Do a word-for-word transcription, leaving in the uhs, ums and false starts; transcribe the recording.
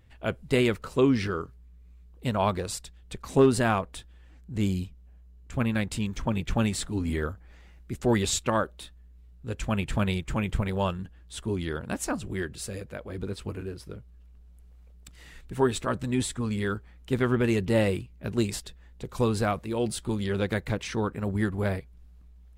a day of closure in August to close out the twenty nineteen twenty twenty school year before you start the twenty twenty twenty twenty-one school year. And that sounds weird to say it that way, but that's what it is. The, before you start the new school year, give everybody a day, at least, to close out the old school year that got cut short in a weird way.